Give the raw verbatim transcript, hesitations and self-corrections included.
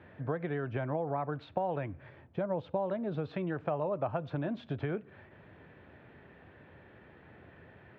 Brigadier General Robert Spalding. General Spalding is a senior fellow at the Hudson Institute.